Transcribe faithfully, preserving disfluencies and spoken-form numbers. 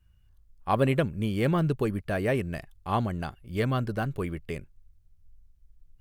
அவனிடம் நீ ஏமாந்து போய்விட்டாயா என்ன ஆம் அண்ணா ஏமாந்துதான் போய்விட்டேன்.